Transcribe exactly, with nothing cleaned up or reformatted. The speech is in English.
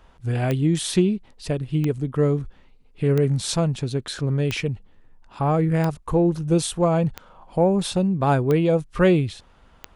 "There you see," said he of the Grove, hearing Sancho's exclamation, "how you have called this wine whoreson by way of praise."